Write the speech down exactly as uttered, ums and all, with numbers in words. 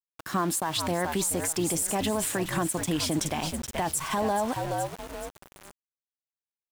com slash therapy sixty to schedule a free consultation today. That's hello